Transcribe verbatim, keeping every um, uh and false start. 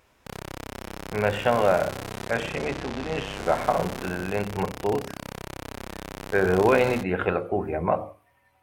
maca acimi tugi ccbaḥa n tlelli n tmeṭṭut d wayen i d-yexleq ugama.